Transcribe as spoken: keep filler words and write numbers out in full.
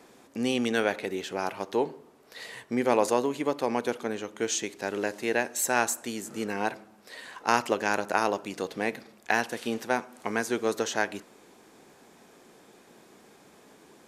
némi növekedés várható, mivel az adóhivatal Magyarkanizsa község területére száztíz dinár átlagárat állapított meg, eltekintve a mezőgazdasági